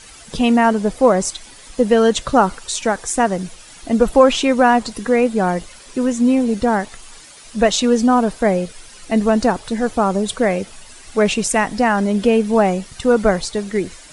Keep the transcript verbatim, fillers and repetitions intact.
came out of the forest, the village clock struck seven, and before she arrived at the graveyard it was nearly dark. But she was not afraid, and went up to her father's grave, where she sat down and gave way to a burst of grief.